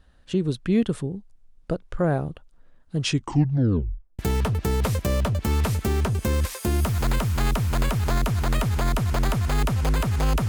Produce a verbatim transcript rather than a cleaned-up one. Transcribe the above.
She was beautiful, but proud, and she could more.